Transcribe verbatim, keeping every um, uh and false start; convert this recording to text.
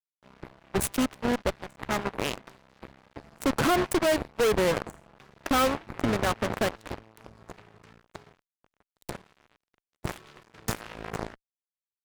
the city that has come in. So come to my borders, come to Monaco country.